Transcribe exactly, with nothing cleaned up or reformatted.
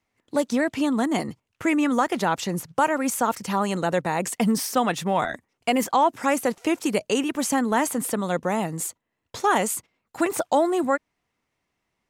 Like European linen, premium luggage options, buttery soft Italian leather bags, and so much more. And is all priced at fifty to eighty percent less than similar brands. Plus, Quince only works...